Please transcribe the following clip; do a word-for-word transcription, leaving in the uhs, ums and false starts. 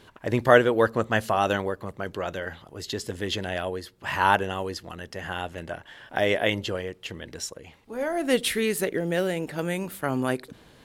I think part of it, working with my father and working with my brother, was just a vision I always had and always wanted to have, and uh, I, I enjoy it tremendously. Where are the trees that you're milling coming from? Like,